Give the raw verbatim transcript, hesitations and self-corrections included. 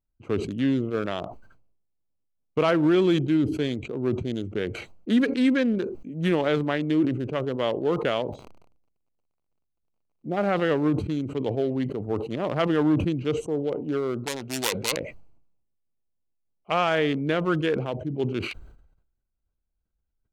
choice to use it or not. But I really do think a routine is big. Even, even you know, as minute, if you're talking about workouts, not having a routine for the whole week of working out, having a routine just for what you're going to do that day. I never get how people just